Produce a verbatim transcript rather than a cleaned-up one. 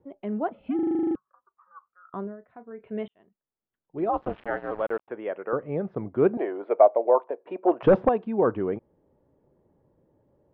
and what hit on the Recovery Commission. We also share your letters to the editor and some good news about the work that people just like you are doing